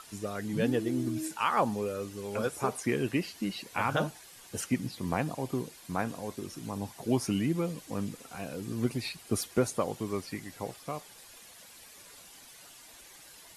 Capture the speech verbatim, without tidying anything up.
sagen. Die werden ja denken, du bist arm oder so. Also weißt partiell du? Richtig, aber Aha. es geht nicht um mein Auto. Mein Auto ist immer noch große Liebe und also wirklich das beste Auto, das ich je gekauft habe.